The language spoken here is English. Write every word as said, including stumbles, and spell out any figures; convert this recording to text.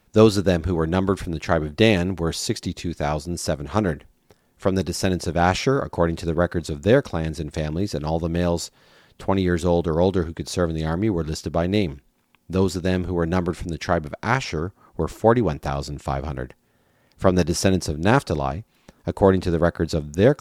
Those of them who were numbered from the tribe of Dan were sixty-two thousand seven hundred. From the descendants of Asher, according to the records of their clans and families, and all the males twenty years old or older who could serve in the army were listed by name. Those of them who were numbered from the tribe of Asher were forty-one thousand five hundred. From the descendants of Naphtali, according to the records of their